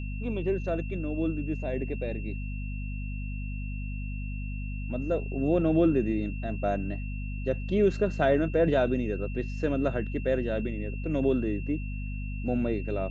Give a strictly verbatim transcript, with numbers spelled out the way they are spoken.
कि Mitchell Starc की no ball दी थी साइड के पैर की, मतलब वो नो बॉल दे दी एम्पायर ने, जबकि उसका साइड में पैर जा भी नहीं रहता, पिच से मतलब हट के पैर जा भी नहीं रहता, तो नो बॉल दे दी थी मुंबई के खिलाफ।